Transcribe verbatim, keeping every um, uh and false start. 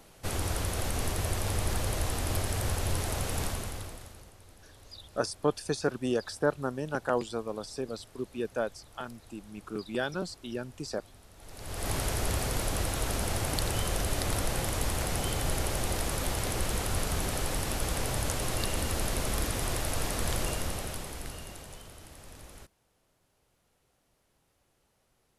Es pot fer servir externament a causa de les seves propietats antimicrobianes i antisèptiques.